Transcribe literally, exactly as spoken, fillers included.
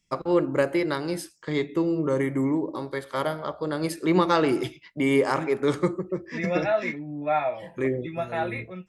Aku berarti nangis kehitung dari dulu sampai sekarang aku nangis lima kali di A R K itu. lima kali? Wow. lima, lima kali. kali